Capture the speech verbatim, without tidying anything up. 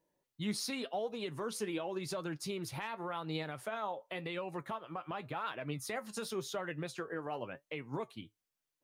you see all the adversity all these other teams have around the N F L, and they overcome it. My, my God, I mean, San Francisco started Mister Irrelevant, a rookie,